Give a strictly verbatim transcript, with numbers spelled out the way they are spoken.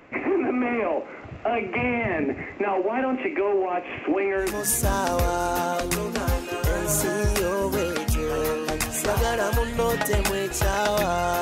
In the mail. Again. Now, why don't you go watch Swingers?